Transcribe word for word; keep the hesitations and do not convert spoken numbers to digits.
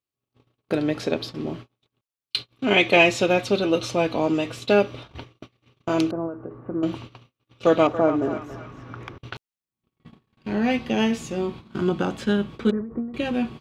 gonna mix it up some more. All right, guys, so that's what it looks like all mixed up. I'm gonna let this simmer for about five minutes. All right, guys, so I'm about to put everything together.